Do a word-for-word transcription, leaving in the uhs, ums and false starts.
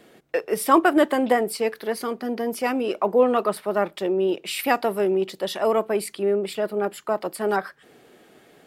Są pewne tendencje, które są tendencjami ogólnogospodarczymi, światowymi czy też europejskimi. Myślę tu na przykład o cenach